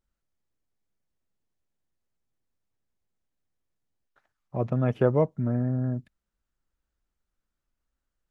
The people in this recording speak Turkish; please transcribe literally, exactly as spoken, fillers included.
Adana kebap mı?